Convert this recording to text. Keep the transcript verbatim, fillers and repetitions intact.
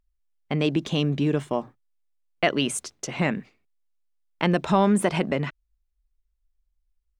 and they became beautiful, at least to him. And the poems that had been